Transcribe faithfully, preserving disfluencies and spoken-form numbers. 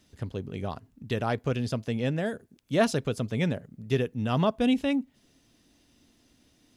completely gone. Did I put in something in there? Yes, I put something in there. Did it numb up anything?